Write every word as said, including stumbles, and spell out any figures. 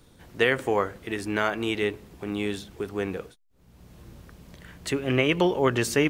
Therefore, it is not needed when used with Windows. To enable or disable